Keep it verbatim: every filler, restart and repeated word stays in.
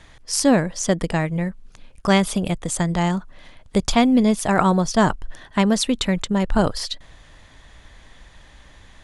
"Sir," said the gardener, glancing at the sundial, "the ten minutes are almost up. I must return to my post."